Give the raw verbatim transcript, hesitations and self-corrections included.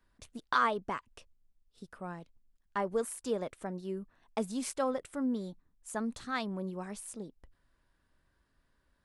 the eye back," he cried. "I will steal it from you, as you stole it from me, some time when you are asleep."